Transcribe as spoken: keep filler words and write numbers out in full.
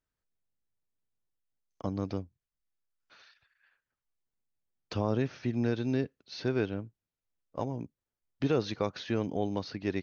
Anladım. Tarih filmlerini severim ama birazcık aksiyon olması